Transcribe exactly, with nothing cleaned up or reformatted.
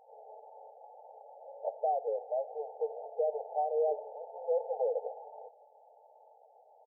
A Fabulous nineteen sixty-seven Pontiac G T S available.